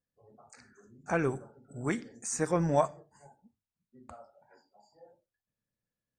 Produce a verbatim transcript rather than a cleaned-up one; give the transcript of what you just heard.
Allô, oui, c'est re-moi.